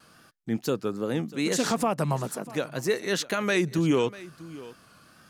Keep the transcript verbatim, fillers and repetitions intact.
למצוא את הדברים. שחפרת מה מצאת. אז יש כמה עדויות.